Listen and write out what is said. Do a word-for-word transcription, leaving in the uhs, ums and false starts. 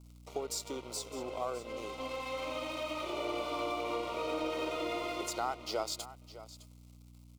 support students who are in need. It's not just